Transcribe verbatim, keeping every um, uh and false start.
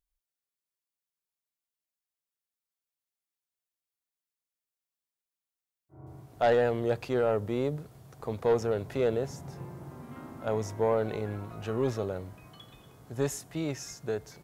I am Yakir Arbib, composer and pianist. I was born in Jerusalem. This piece that